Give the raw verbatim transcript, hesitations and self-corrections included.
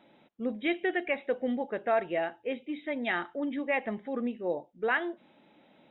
L'objecte d'aquesta convocatòria és dissenyar un joguet en formigó blanc.